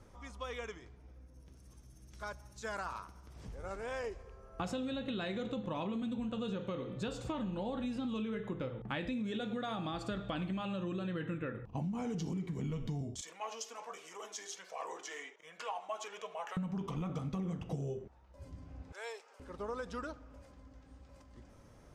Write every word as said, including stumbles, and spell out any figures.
అసలు వీళ్ళకి లైగర్ తో ప్రాబ్లం ఎందుకు ఉంటుందో చెప్పారు. జస్ట్ ఫర్ నో రీజన్ లొల్లి పెట్టుకుంటారు. ఐ థింక్ వీళ్ళకి కూడా ఆ మాస్టర్ పనికి మాలిన రూల్ అని పెట్టుంటాడు. అమ్మాయిల జోలికి వెళ్ళొద్దు, సినిమా చూస్తున్నప్పుడు హీరోయిన్ సీన్స్ ని ఫార్వర్డ్ చేయి, ఇంట్లో అమ్మ చెల్లితో మాట్లాడినప్పుడు కళ్ళ గంతలు కట్టుకో. ఇక్కడ తొడలే చూడు.